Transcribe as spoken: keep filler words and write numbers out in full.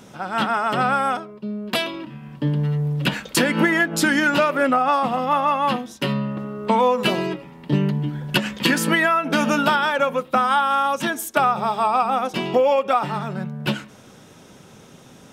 Take me into your loving arms, oh Lord. Kiss me under the light of a thousand stars, oh darling.